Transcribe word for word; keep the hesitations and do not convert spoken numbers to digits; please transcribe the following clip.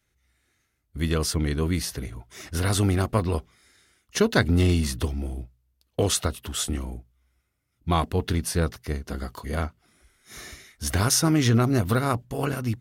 Videl som jej do výstrihu. Zrazu mi napadlo, čo tak neísť domov, ostať tu s ňou. Má po tridsiatke, tak ako ja. Zdá sa mi, že na mňa vrhá pohľady